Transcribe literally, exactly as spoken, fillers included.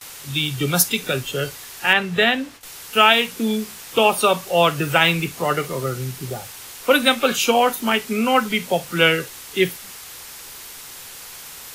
the domestic culture and then try to toss up or design the product according to that. For example, shorts might not be popular if